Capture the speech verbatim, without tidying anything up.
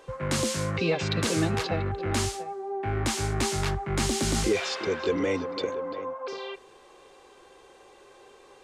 Fiesta Demente. Fiesta Demente.